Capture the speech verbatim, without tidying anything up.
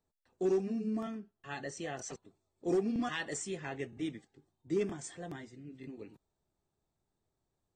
Oromummaan haadha siyaasatu. Oromummaan haadha si haa gaddee biftu. Deemaa salamaa isin hundinuu wal.